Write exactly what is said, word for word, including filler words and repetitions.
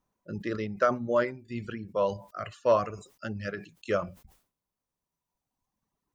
yn dilyn damwain ddifrifol ar ffordd yng Ngheredigion.